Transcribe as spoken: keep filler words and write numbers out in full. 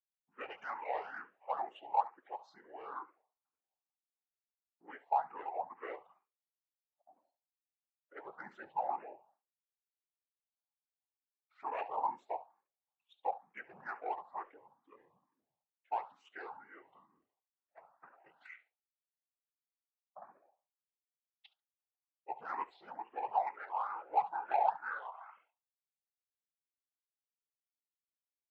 Many can lie, I also like the cut scene where we find her on the bed. Everything seems normal. Should I tell him stop, stop giving me a heart attack and uh, try to scare me and bitch? Okay, let's see what's going on here. What's going on here?